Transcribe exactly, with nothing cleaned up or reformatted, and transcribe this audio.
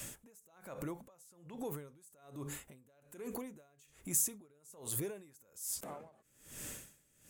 destaca a preocupação do governo do estado em dar tranquilidade e segurança aos veranistas.